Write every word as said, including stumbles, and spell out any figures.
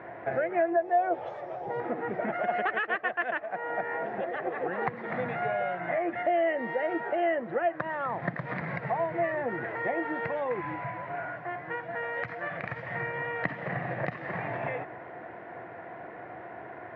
Bring in the nukes! Bring in the minigun! A tens! A tens! Right now! All in! Danger close!